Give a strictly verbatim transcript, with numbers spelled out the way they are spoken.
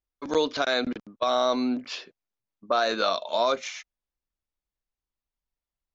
several times bombed by the Austrians.